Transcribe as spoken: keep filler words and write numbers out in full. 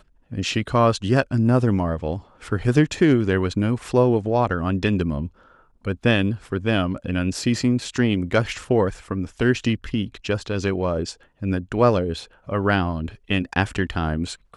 and she caused yet another marvel, for hitherto there was no flow of water on Dindymum, but then, for them, an unceasing stream gushed forth from the thirsty peak just as it was, and the dwellers around in aftertimes